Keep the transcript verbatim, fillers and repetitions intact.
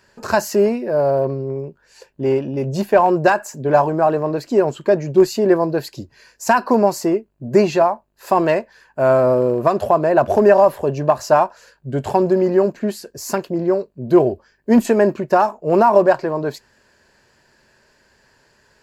tracer euh, les, les différentes dates de la rumeur Lewandowski et en tout cas du dossier Lewandowski. Ça a commencé déjà fin mai, euh, vingt-trois mai, la première offre du Barça de trente-deux millions plus cinq millions d'euros. Une semaine plus tard, on a Robert Lewandowski.